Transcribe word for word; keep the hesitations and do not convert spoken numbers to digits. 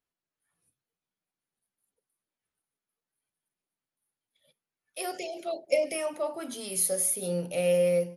Eu tenho um pouco, eu tenho um pouco disso, assim.